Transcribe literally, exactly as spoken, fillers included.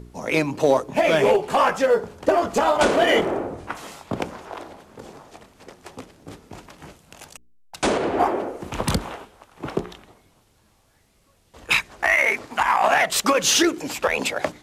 or important hey, thing. Hey, you codger! Don't tell him a thing! Hey, now that's good shooting, stranger.